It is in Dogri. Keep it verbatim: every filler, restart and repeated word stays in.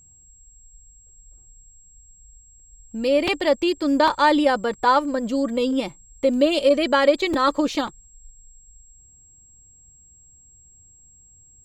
मेरे प्रति तुं'दा हालिया बर्ताव मंजूर नेईं ऐ ते में एह्दे बारे च नाखुश आं।